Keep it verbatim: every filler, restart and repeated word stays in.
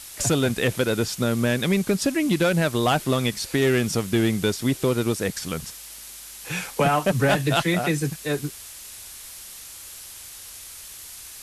Excellent effort at a snowman. I mean, considering you don't have lifelong experience of doing this, we thought it was excellent. Well, Brad, the truth is that... Uh,